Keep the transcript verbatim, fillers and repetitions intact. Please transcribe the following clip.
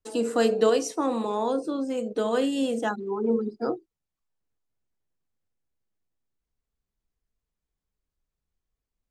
que foi dois famosos e dois anônimos, não?